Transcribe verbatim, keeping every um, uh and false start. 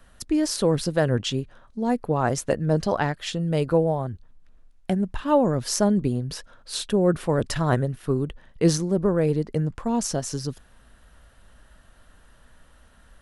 be a source of energy, likewise that mental action may go on. And the power of sunbeams, stored for a time in food, is liberated in the processes of